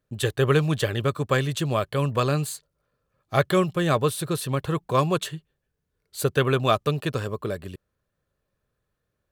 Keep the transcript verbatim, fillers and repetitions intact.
ଯେତେବେଳେ ମୁଁ ଜାଣିବାକୁ ପାଇଲି ଯେ ମୋ ଆକାଉଣ୍ଟ ବାଲାନ୍ସ ଆକାଉଣ୍ଟ ପାଇଁ ଆବଶ୍ୟକ ସୀମାଠାରୁ କମ୍ ଅଛି, ସେତେବେଳେ ମୁଁ ଆତଙ୍କିତ ହେବାକୁ ଲାଗିଲି।